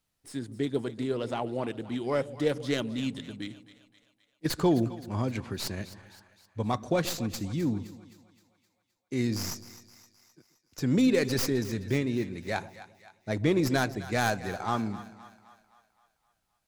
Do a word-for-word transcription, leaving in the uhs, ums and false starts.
it's as big of a deal as I wanted to be, or if Def Jam needed to be. It's cool, one hundred percent. But my question to you is, to me, that just says that Benny isn't the guy. Like, Benny's not the guy that I'm